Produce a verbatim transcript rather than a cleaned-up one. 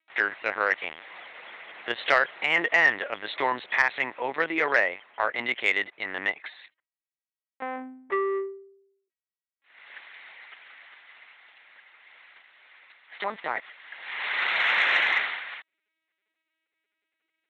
After the hurricane. The start and end of the storms passing over the array are indicated in the mix. Storm start.